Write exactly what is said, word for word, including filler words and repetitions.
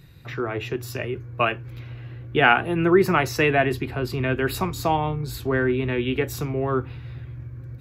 I should say. But yeah, and the reason I say that is because, you know, there's some songs where, you know, you get some more